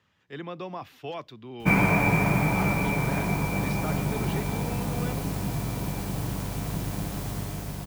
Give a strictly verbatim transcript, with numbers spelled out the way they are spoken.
Ele mandou uma foto do... Ele está aqui pelo jeito...